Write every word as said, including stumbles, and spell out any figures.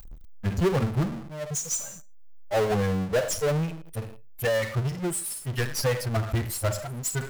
Men de var det guld, må jeg så sige. Og øh, jeg tror, at da Cornelius igen sagde til mig, det er første gang, du støtter